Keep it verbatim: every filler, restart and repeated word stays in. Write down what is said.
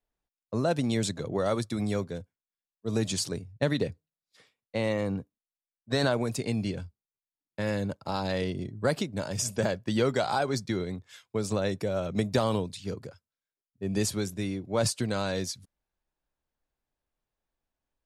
eleven years ago where I was doing yoga religiously every day. And then I went to India and I recognized that the yoga I was doing was like uh, McDonald's yoga. And this was the westernized